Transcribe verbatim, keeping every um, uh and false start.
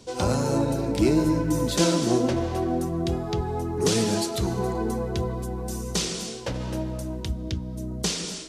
Alguien llamó, no eras tú.